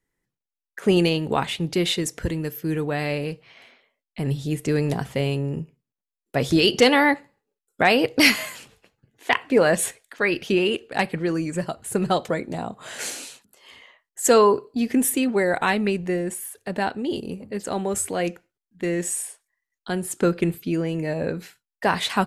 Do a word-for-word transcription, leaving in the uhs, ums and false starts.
cleaning, washing dishes, putting the food away, and he's doing nothing. But he ate dinner, right? Fabulous. Great. He ate. I could really use some help right now. So you can see where I made this about me. It's almost like this unspoken feeling of, gosh, how